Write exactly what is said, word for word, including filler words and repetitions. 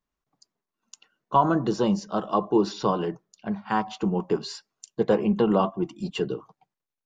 Common designs are opposed solid and hatched motifs that are interlocked with each other.